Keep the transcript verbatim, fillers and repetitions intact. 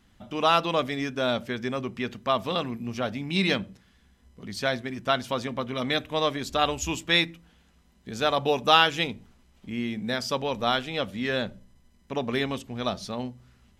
Capturado na Avenida Ferdinando Pietro Pavano, no Jardim Miriam. Policiais militares faziam patrulhamento quando avistaram um suspeito. Fizeram abordagem e nessa abordagem havia problemas com relação